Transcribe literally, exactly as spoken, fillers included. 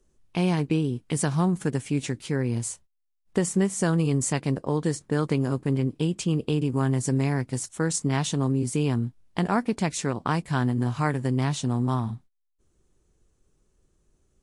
A I B is a home for the future curious. The Smithsonian's second oldest building opened in eighteen eighty-one as America's first national museum, an architectural icon in the heart of the National Mall.